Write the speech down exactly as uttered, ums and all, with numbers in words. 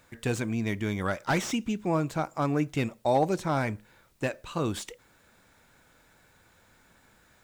It doesn't mean they're doing it right. I see people on t- on LinkedIn all the time that post